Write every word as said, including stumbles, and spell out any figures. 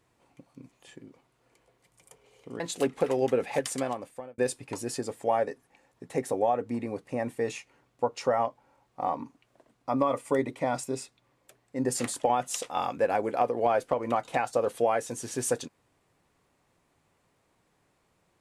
One, two, three. Eventually put a little bit of head cement on the front of this because this is a fly that it takes a lot of beating with panfish, brook trout. Um, I'm not afraid to cast this into some spots um, that I would otherwise probably not cast other flies, since this is such an